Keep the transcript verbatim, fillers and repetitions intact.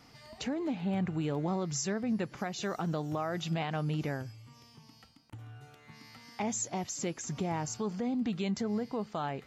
Turn the hand wheel while observing the pressure on the large manometer. S F six gas will then begin to liquefy,